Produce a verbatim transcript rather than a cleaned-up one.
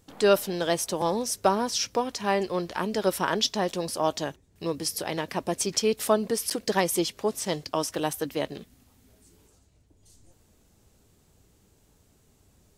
dürfen Restaurants, Bars, Sporthallen und andere Veranstaltungsorte nur bis zu einer Kapazität von bis zu dreißig Prozent ausgelastet werden.